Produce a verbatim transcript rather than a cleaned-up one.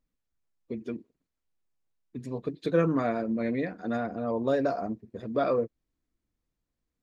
كنت كنت كنت بتكره الم- المجاميع. انا انا والله لا، انا كنت بحبها قوي.